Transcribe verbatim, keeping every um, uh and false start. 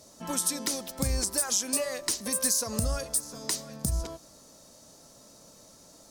Пусть идут поезда, жалею, ведь ты со мной.